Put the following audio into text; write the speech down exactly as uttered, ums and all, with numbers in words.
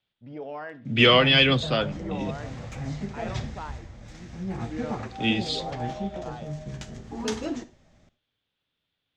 Bjorn. Bjorn e Ironside. Bjorn, Ironside. Isso.